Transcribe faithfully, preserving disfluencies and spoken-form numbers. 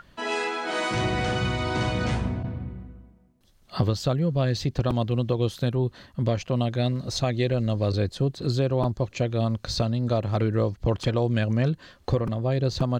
Ավսալյո բայեսի տրամադունը դոգոսներու բաշտոնական սագերը նվազեցուց զերո ամբողջական քսանհինգ հարյուրով փորձելով մեղմել կորոնավիրուս համար